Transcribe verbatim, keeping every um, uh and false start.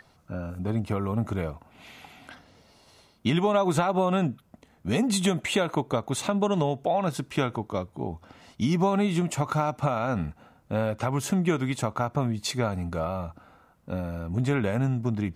어, 내린 결론은 그래요. 일 번하고 사 번은 왠지 좀 피할 것 같고 삼 번은 너무 뻔해서 피할 것 같고 이 번이 좀 적합한 에, 답을 숨겨두기 적합한 위치가 아닌가 에, 문제를 내는 분들이